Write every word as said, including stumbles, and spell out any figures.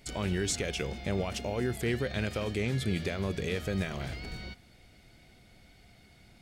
on your schedule and watch all your favorite N F L games when you download the A F N Now app.